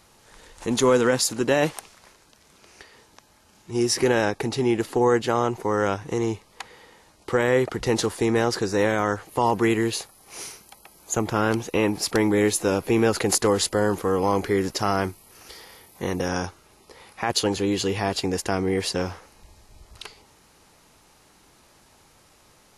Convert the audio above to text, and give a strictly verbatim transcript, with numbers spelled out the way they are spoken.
enjoy the rest of the day. He's gonna continue to forage on for uh, any prey, potential females, because they are fall breeders sometimes, and spring breeders. The females can store sperm for long periods of time, and uh, hatchlings are usually hatching this time of year, so